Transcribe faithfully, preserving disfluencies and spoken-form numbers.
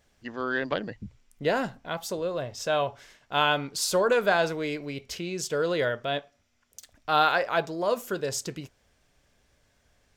you for inviting me. Yeah, absolutely. So um, sort of as we, we teased earlier, but uh, I, I'd love for this to be